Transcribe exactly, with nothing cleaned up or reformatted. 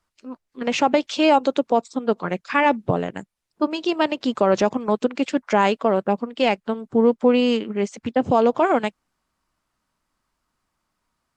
উম, মানে সবাই খেয়ে অন্তত পছন্দ করে, খারাপ বলে না। তুমি কি মানে কি করো যখন নতুন কিছু ট্রাই করো, তখন কি একদম পুরোপুরি রেসিপিটা ফলো করো না?